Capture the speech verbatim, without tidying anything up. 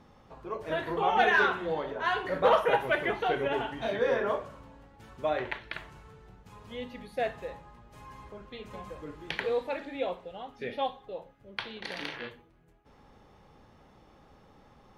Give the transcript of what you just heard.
È probabile che muoia. Ancora basta questa cosa. È vero? Vai. dieci più sette. Colpito. Colpito. Devo fare più di otto, no? Sì. diciotto. Colpito.